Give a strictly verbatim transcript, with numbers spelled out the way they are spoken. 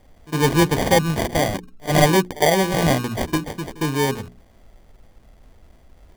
He was with a sudden start, and I looked all around and speechless for warning.